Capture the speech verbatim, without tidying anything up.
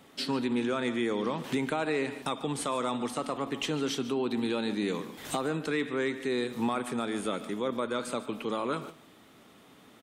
unu de milioane de euro, din care acum s-au rambursat aproape cincizeci și două de milioane de euro. Avem trei proiecte mari finalizate. E vorba de axa culturală,